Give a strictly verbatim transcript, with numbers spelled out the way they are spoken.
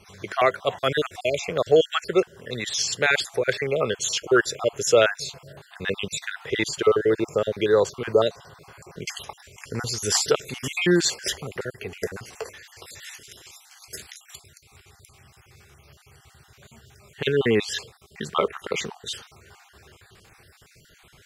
You cock up under the flashing, a whole bunch of it, and you smash the flashing down, and it squirts out the sides. And then you just kind of paste it over with your thumb, get it all smoothed out. And this is the stuff you use. It's kind of dark in here. Henry's, he's by professionals.